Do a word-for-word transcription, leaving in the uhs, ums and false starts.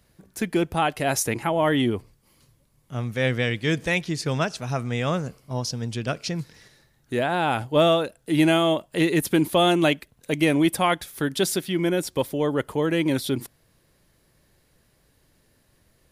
to Good Podcasting. How are you? I'm very, very good. Thank you so much for having me on. Awesome introduction. Yeah. Well, you know, it, it's been fun. Like, again, we talked for just a few minutes before recording, and it's been